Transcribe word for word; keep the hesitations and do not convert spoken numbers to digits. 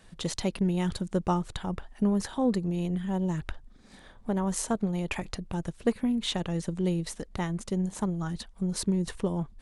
had just taken me out of the bathtub and was holding me in her lap, when I was suddenly attracted by the flickering shadows of leaves that danced in the sunlight on the smooth floor.